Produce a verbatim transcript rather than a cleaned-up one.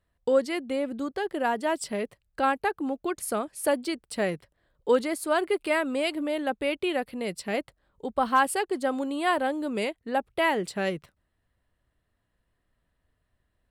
ओ जे देवदूतक राजा छथि, काँटक मुकुटसँ सज्जित छथि, ओ जे स्वर्गकेँ मेघमे लपेटि रखने छथि, उपहासक जमुनिया रङ्गमे लपटायल छथि।